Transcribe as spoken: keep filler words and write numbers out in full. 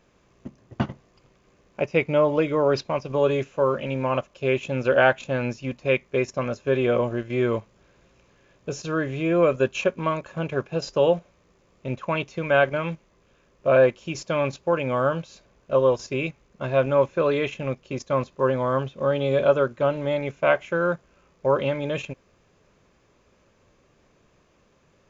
I take no legal responsibility for any modifications or actions you take based on this video review. This is a review of the Chipmunk Hunter pistol in twenty-two Magnum by Keystone Sporting Arms, L L C. I have no affiliation with Keystone Sporting Arms or any other gun manufacturer or ammunition.